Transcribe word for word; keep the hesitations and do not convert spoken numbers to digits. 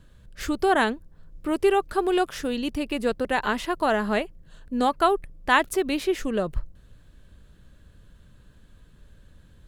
সুতরাং, প্রতিরক্ষামূলক শৈলী থেকে যতটা আশা করা হয়, নকআউট তার চেয়ে বেশি সুলভ।